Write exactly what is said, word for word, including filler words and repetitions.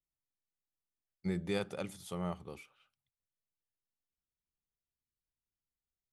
نديها ألف وتسعمية وحداشر.